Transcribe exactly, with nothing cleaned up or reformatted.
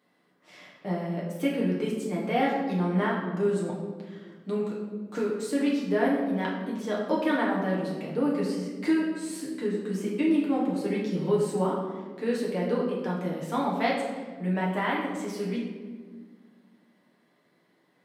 Heu, c'est que le destinataire, il en a besoin. Donc que celui qui donne, il n'a il tire aucun avantage de ce cadeau et que c'est que ce que que c'est uniquement pour celui qui reçoit que ce cadeau est intéressant. En fait, le matan, c'est celui